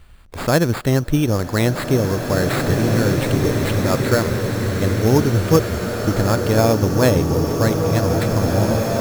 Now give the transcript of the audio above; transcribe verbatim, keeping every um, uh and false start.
The sight of a stampede on a grand scale requires steady nerves to witness without tremor, and woe to the footman who cannot get out of the way when the frightened animals come along.